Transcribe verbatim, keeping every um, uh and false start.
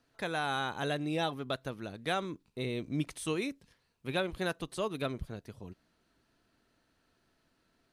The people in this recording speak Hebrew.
על, ה, על הנייר ובטבלה, גם אה, מקצועית, וגם מבחינת תוצאות וגם מבחינת יכולת.